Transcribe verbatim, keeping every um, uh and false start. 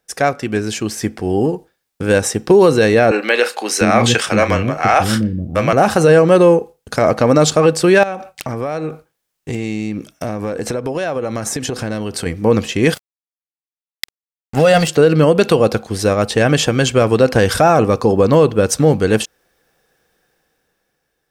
הזכרתי באיזשהו סיפור, והסיפור הזה היה על מלך כוזר שחלם על מלאך, והמלאך הזה היה אומר לו, הכוונה שלך רצויה, אבל, אבל אצל הבורא, אבל המעשים שלך אינם רצויים. בואו נמשיך. והוא היה משתדל מאוד בתורת הכוזר, עד שהיה משמש בעבודת ההיכל והקורבנות בעצמו, בלב